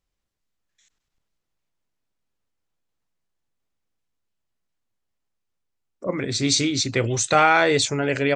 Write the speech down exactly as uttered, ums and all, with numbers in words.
Hombre, sí, sí, si te gusta, es una alegría